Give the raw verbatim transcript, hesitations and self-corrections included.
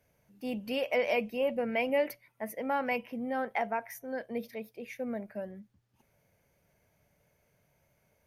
Die D L R G bemängelt, dass immer mehr Kinder und Erwachsene nicht richtig schwimmen können.